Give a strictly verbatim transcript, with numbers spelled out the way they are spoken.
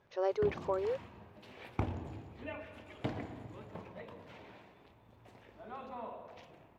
Shall I do it for you?